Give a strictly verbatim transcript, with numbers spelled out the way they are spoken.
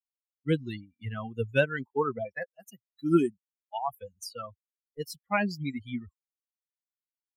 Ridley, you know, the veteran quarterback, that that's a good offense. So it surprises me that he